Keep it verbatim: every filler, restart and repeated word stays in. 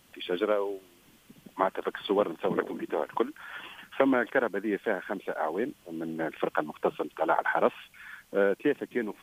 في شجرة ومع تفك الصور نتصور فيديوهات الكل. فما الكرهبة هذه فيها خمسة أعوان من الفرقة المختصة لطلاع الحرس، ثلاثة كانوا